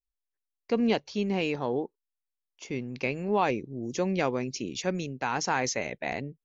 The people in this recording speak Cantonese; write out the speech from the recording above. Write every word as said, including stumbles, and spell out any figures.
今日天氣好，全景圍湖中游泳池出面打曬蛇餅